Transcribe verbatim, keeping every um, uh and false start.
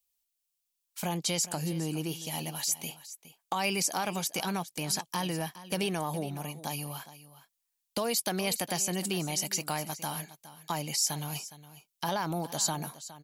Francesca hymyili vihjailevasti. Ailis arvosti anoppiensa älyä ja vinoa huumorintajua. Toista miestä tässä nyt viimeiseksi kaivataan, Ailis sanoi. Älä muuta sano.